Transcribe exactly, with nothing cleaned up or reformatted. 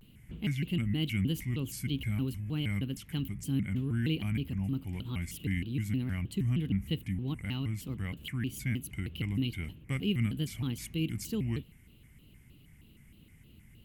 As you can imagine, this little city car was way out of its comfort zone and really uneconomical at high speed, using around two hundred fifty watt hours or about three cents per kilometre. But even at this high speed, it still worked.